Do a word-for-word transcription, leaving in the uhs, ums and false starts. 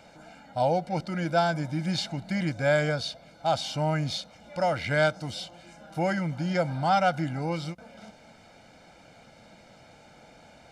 a oportunidade de discutir ideias, ações, projetos. Foi um dia maravilhoso.